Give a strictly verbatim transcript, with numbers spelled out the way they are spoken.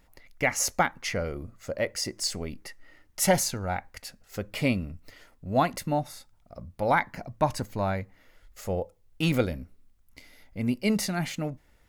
Gazpacho for Exit Suite, Tesseract for King, White Moth, Black Butterfly for Evelyn. In the international